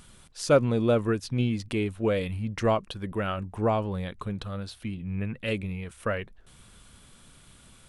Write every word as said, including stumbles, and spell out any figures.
Suddenly Leverett's knees gave way, and he dropped to the ground, groveling at Quintana's feet in an agony of fright.